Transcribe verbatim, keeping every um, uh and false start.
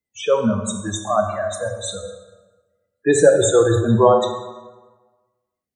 show notes of this podcast episode. This episode has been brought to you